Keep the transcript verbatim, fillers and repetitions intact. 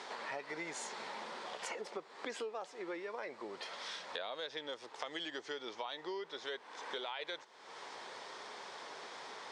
Herr Gries, erzählen Sie mir ein bisschen was über Ihr Weingut. Ja, wir sind ein familiengeführtes Weingut. Das wird geleitet